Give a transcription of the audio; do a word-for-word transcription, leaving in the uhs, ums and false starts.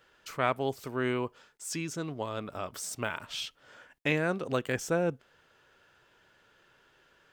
travel through season one of Smash. And like I said,